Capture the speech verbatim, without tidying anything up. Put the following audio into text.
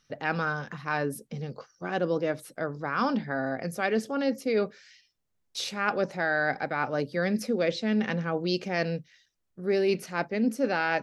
Emma has an incredible gift around her. And so I just wanted to chat with her about like your intuition and how we can really tap into that